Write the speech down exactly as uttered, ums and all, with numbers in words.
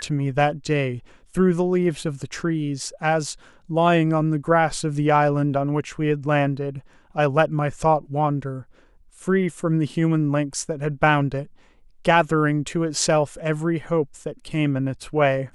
to me that day through the leaves of the trees, as, lying on the grass of the island on which we had landed, I let my thought wander, free from the human links that had bound it, gathering to itself every hope that came in its way.